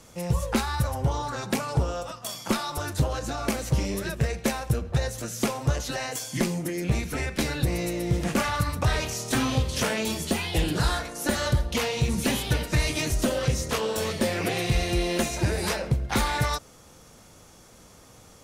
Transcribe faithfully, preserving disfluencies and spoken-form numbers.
I don't wanna grow up, I'm a Toys R Us kid. They got the best for so much less, you really flip your lid. From bikes to trains and lots of games, it's the biggest toy store there is. I don't